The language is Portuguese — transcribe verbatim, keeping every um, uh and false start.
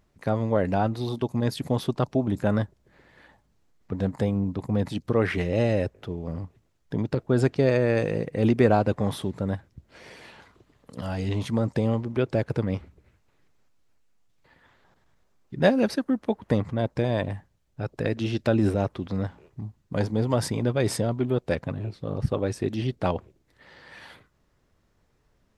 ficavam guardados os documentos de consulta pública, né? Por exemplo, tem documento de projeto, tem muita coisa que é, é liberada a consulta, né? Aí a gente mantém uma biblioteca também. E deve, deve ser por pouco tempo, né? Até, até digitalizar tudo, né? Mas mesmo assim ainda vai ser uma biblioteca, né? Só, só vai ser digital.